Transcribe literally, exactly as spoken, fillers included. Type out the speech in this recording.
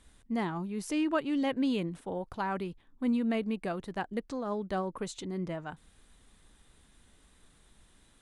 Now you see what you let me in for, Cloudy, when you made me go to that little old dull Christian Endeavour."